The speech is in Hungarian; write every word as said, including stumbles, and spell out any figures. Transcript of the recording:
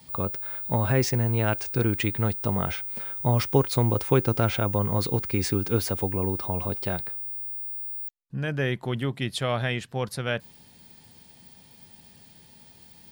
A helyszínen járt Törőcsik Nagy Tamás. A Sportszombat folytatásában az ott készült összefoglalót hallhatják. Nedejko Gyukic, a helyi sportszövet